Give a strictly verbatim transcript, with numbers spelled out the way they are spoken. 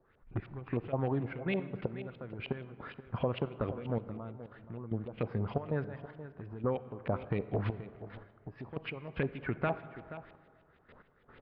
לפגוש שלושה מורים שונים, התלמיד עכשיו יושב, יכול לשבת הרבה מאוד זמן מול המפגש הסינכרוני הזה, וזה לא כל כך עובד. בשיחות שונות שהייתי שותף,